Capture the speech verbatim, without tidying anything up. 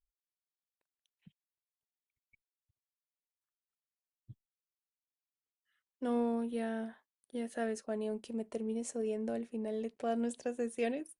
No, ya, ya sabes, Juan, y aunque me termines odiando al final de todas nuestras sesiones,